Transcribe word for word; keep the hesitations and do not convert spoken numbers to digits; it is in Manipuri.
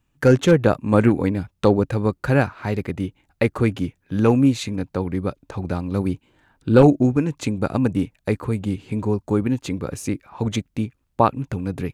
ꯀꯜꯆꯔꯗ ꯃꯔꯨꯑꯣꯏꯅ ꯇꯧꯕ ꯊꯕꯛ ꯈꯔ ꯍꯥꯏꯔꯒꯗꯤ ꯑꯩꯈꯣꯏꯒꯤ ꯂꯧꯃꯤꯁꯤꯡꯅ ꯇꯧꯔꯤꯕ ꯊꯧꯗꯥꯡ ꯂꯧꯏ꯫ ꯂꯧ ꯎꯕꯅꯆꯤꯡꯕ ꯑꯃꯗꯤ ꯑꯩꯈꯣꯏꯒꯤ ꯍꯤꯡꯒꯣꯜ ꯀꯣꯏꯕꯅꯆꯤꯡꯕ ꯑꯁꯤ ꯍꯧꯖꯤꯛꯇꯤ ꯄꯥꯛꯅ ꯇꯧꯅꯗ꯭ꯔꯦ꯫